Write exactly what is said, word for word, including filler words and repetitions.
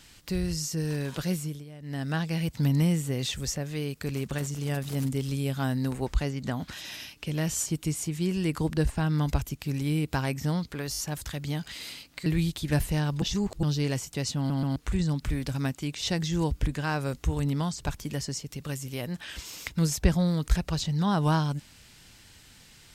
brésilienne Margareth Menezes. Vous savez que les Brésiliens viennent d'élire un nouveau président, que la société civile, les groupes de femmes en particulier, par exemple, savent très bien que lui qui va faire changer la situation de plus en plus dramatique, chaque jour plus grave pour une immense partie de la société brésilienne. Nous espérons très prochainement avoir